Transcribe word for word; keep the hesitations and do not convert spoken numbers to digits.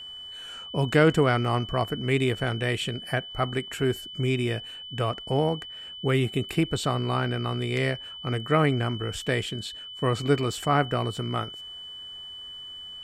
Or go to our nonprofit media foundation at public truth media dot org, where you can keep us online and on the air on a growing number of stations for as little as five dollars a month.